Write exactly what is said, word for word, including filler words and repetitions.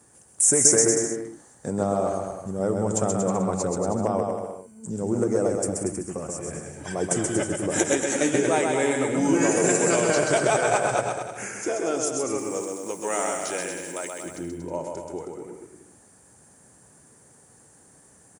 six eight, and uh, you know, everyone's trying to know how much I weigh. I'm about, you know, we look at like two fifty plus. Yeah. I'm like two fifty plus. And you like laying the wood on Tell us what a Le- LeBron James like to do off the court.